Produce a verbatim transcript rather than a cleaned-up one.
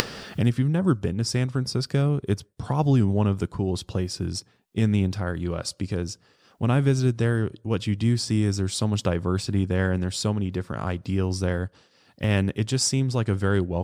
And if you've never been to San Francisco, it's probably one of the coolest places in the entire U S, because when I visited there, what you do see is there's so much diversity there and there's so many different ideals there. And it just seems like a very welcoming